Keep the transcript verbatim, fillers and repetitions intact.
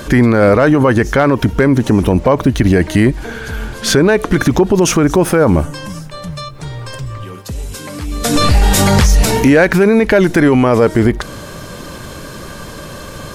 την Ράγιο Βαγεκάνο την Πέμπτη και με τον ΠΑΟΚ την Κυριακή σε ένα εκπληκτικό ποδοσφαιρικό θέαμα. Η ΑΕΚ δεν είναι η καλύτερη ομάδα επειδή